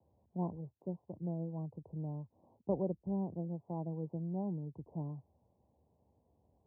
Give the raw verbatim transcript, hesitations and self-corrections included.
That was just what Mary wanted to know, but what apparently her father was in no mood to tell.